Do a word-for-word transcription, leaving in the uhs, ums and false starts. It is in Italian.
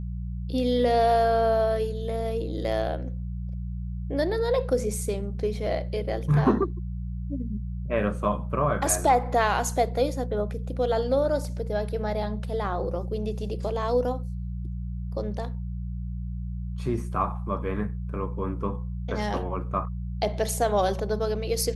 Il, il, il... Non, non è così semplice in realtà. Eh, lo so, però è bello. Aspetta, aspetta, io sapevo che tipo la loro si poteva chiamare anche Lauro, quindi ti dico Lauro, conta? Ci sta, va bene, te lo conto per Eh, stavolta. è per stavolta, dopo che mi hai chiesto